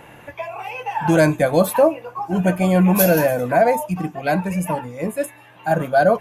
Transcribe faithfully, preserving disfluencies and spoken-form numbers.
Durante agosto, un pequeño número de aeronaves y tripulantes estadounidenses arribaron